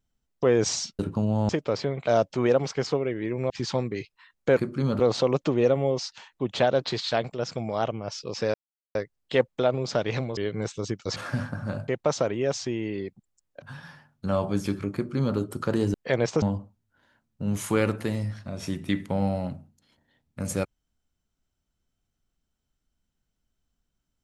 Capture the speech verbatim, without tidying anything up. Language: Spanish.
Pues, Ser como situación, ah, tuviéramos que sobrevivir un apocalipsis zombie, que primero, pero solo tuviéramos cucharas y chanclas como armas. O sea, ¿qué plan usaríamos en esta situación? ¿Qué pasaría si no, pues yo creo que primero tocaría hacer en esta... como un fuerte, así tipo encerrado